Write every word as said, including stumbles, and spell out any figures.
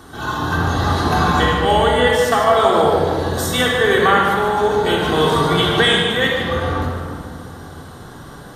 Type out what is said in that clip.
Hoy es sábado siete de marzo del dos mil veinte.